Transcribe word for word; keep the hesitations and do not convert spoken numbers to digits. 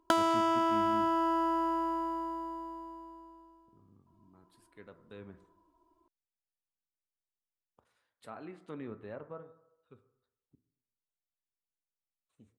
माचिस के डब्बे में चालीस तो नहीं होते यार पर